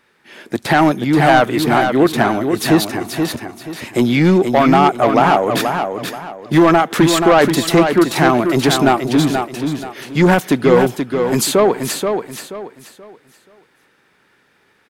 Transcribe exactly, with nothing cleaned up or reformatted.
The talent the you talent have is not your talent, your it's talent, his talent. It's his talent. And you and are you not are allowed, allowed, you are not prescribed, are not prescribed to take your to talent your and just not and lose just it. Lose it. You have to go, you have to go and sow it. And sow it. And sow it. And sow it.